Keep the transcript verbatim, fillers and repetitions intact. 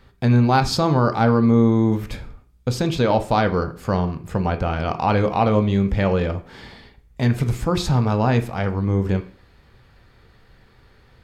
And then last summer, I removed essentially all fiber from, from my diet, auto, autoimmune paleo. And for the first time in my life, I removed